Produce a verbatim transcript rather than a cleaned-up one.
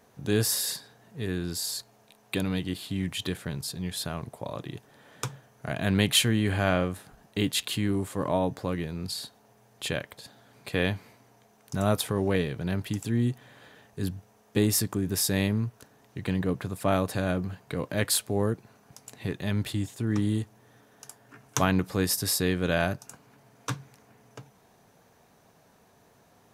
This is going to make a huge difference in your sound quality. All right, and make sure you have H Q for all plugins checked. Okay, now that's for a wave. An M P three is basically the same. You're going to go up to the File tab, go Export, hit M P three, find a place to save it at.